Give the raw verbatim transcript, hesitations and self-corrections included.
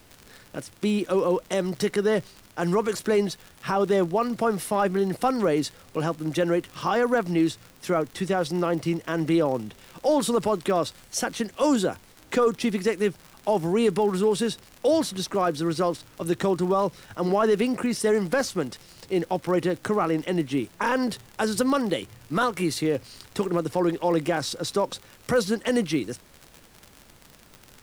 That's B O O M ticker there. And Rob explains how their one point five million fundraise will help them generate higher revenues throughout two thousand nineteen and beyond. Also on the podcast, Sachin Oza, co-chief executive of Rehobold Resources, also describes the results of the Colter well and why they've increased their investment in operator Corallian Energy. And as it's a Monday, Malky's here talking about the following oil and gas stocks. President Energy,